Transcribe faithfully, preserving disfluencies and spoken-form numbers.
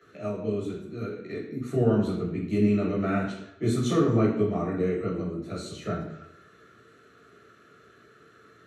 elbows, at, uh, it, forearms at the beginning of a match. It's sort of like the modern day equivalent of the test of strength.